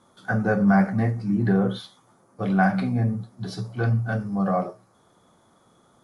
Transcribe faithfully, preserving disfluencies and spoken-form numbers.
And the Magnate leaders were lacking in discipline and morale.